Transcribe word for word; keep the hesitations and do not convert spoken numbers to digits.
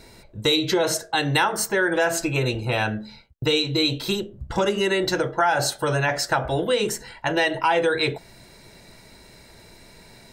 They just announced they're investigating him. They they keep putting it into the press for the next couple of weeks, and then either it